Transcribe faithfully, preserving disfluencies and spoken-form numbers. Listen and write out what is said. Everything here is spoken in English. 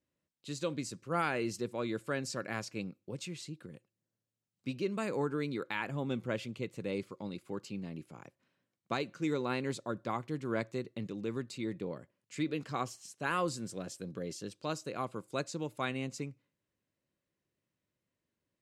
Just don't be surprised if all your friends start asking, what's your secret? Begin by ordering your at-home impression kit today for only fourteen ninety-five dollars. Byte Clear aligners are doctor-directed and delivered to your door. Treatment costs thousands less than braces, plus they offer flexible financing.